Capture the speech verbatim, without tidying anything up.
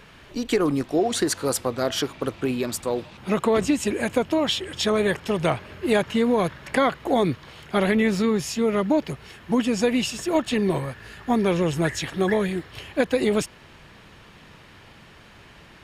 і кіраўнікоў сельскагаспадарчых прадпрыемстваў. Руководитель – это тоже человек труда. И от его, как он организует всю работу, будет зависеть очень много. Он должен знать технологию. Это и